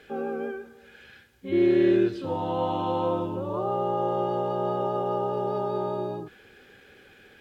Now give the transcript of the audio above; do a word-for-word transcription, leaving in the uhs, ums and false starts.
is all.